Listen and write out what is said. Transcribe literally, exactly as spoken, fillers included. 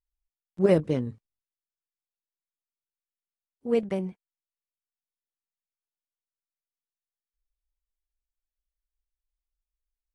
Widbin. Widbin.